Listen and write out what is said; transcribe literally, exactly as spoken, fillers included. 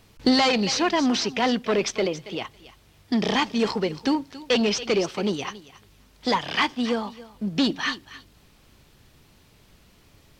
La emisora musical por excelencia. Radio Juventud en estereofonía. La radio viva.